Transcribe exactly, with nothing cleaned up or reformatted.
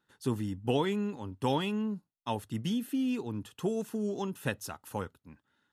sowie Boing und Doing auf die Beefy und Tofu und Fettsack folgten.